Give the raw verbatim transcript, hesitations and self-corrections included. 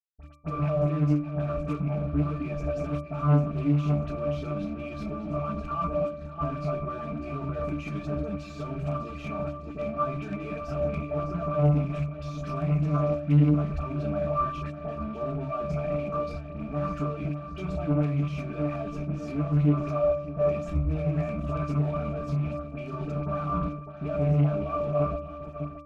The audience has been more oblivious as the foundation to which those needs will flow on top of. And it's like wearing deal where we choose has been so foundational that they my journey has helped me build like the strength of feeling my toes in my arch and mobilize my ankles naturally, just by wearing a shoe that has zero heel drop, that is thin and flexible and lets me feel the ground. Yeah, I love love.